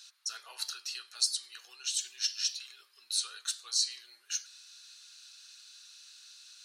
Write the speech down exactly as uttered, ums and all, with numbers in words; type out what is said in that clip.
Sein Auftritt hier passt zum ironisch-zynischen Stil und zur expressiven